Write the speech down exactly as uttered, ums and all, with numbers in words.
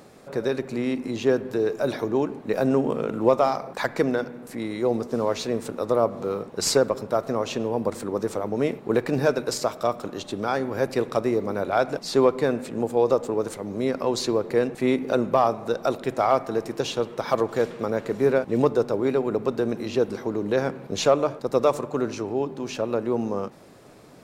كذلك لإيجاد الحلول، لأنه الوضع تحكمنا في يوم اثنين وعشرين في الإضراب السابق نتاع اثنين وعشرين نوفمبر في الوظيفة العمومية، ولكن هذا الاستحقاق الاجتماعي وهذه القضية معناها العادلة سواء كان في المفاوضات في الوظيفة العمومية أو سواء كان في بعض القطاعات التي تشهد تحركات معناها كبيرة لمدة طويلة، ولابد من إيجاد الحلول لها. إن شاء الله تتضافر كل الجهود، وإن شاء الله اليوم